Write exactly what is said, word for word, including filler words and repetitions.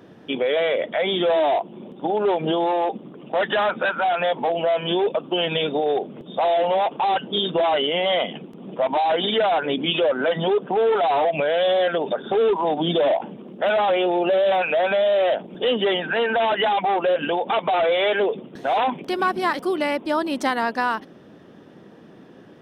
ဒီပဲအဲ့တော့ခုလိုမျိုးခွဲခြားဆက်ဆံတဲ့ပုံစံမျိုးအသွင်တွေကိုဆောင်တော့အားကြီးသွားရင်ကဘာကြီးကနေပြီးတော့လက်ညှိုးထိုးလာအောင်မယ်လို့အဆိုးဆိုပြီးတော့အဲ့ဒါကိုလည်းနည်းနည်းအင်းချင်းစဉ်းစားကြဖို့လည်းလိုအပ်ပါရဲ့လို့နော်တင်ပါဗျအခုလည်းပြောနေကြတာက